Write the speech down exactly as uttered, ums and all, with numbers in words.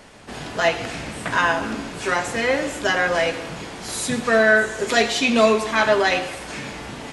like um, dresses that are like super, it's like she knows how to like